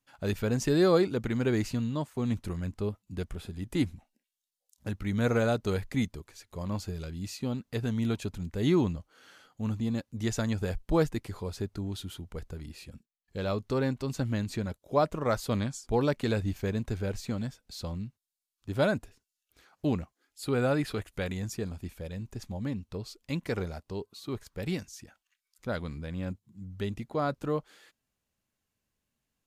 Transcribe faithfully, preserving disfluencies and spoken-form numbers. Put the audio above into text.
A diferencia de hoy, la primera visión no fue un instrumento de proselitismo. El primer relato escrito que se conoce de la visión es de mil ochocientos treinta y uno, unos diez años después de que José tuvo su supuesta visión. El autor entonces menciona cuatro razones por las que las diferentes versiones son diferentes. Uno, su edad y su experiencia en los diferentes momentos en que relató su experiencia. Claro, cuando tenía veinticuatro,